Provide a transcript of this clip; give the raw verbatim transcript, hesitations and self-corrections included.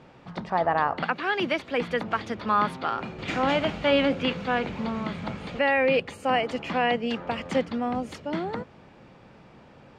have to try that out. Apparently this place does battered Mars bar. Try the famous deep fried Mars bar. Very excited to try the battered Mars bar.